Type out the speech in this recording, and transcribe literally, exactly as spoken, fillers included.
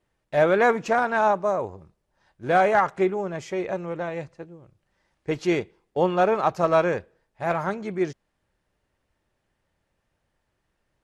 Evelev kâne âbâuhum lâ ya'kilûne şey'en ve lâ yehtedûn. Peki onların ataları herhangi bir